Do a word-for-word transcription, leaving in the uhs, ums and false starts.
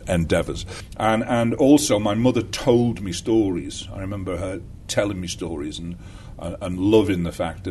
endeavours. And and also my mother told me stories. I remember her telling me stories and, and, and loving the fact